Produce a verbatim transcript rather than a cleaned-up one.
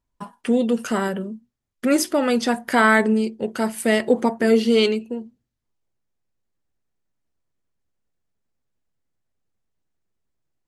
Tudo caro. Principalmente a carne, o café, o papel higiênico.